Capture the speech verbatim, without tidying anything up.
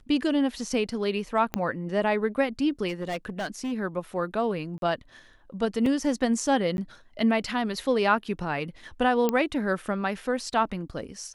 Be good enough to say to Lady Throckmorton that I regret deeply that I could not see her before going, but... But the news has been sudden, and my time is fully occupied, but I will write to her from my first stopping place.